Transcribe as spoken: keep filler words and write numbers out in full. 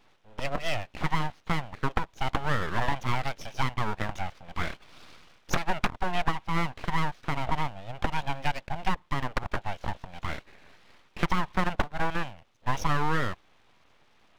因为他们在五天的加多尔然后加的期間都現在服務최근 북동에 발생한 카자흐스탄에서는 인터넷 연결이 끊겼다는 보도가 있었습니다. 카자흐스탄은 북으로는 러시아 우을